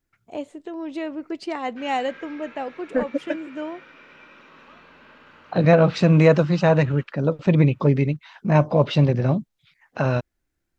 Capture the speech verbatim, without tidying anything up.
ऐसे तो मुझे अभी कुछ याद नहीं आ रहा, तुम बताओ, कुछ ऑप्शंस दो। अगर ऑप्शन दिया तो फिर शायद एक्विट कर लो, फिर भी नहीं, कोई भी नहीं। मैं आपको ऑप्शन दे देता हूँ।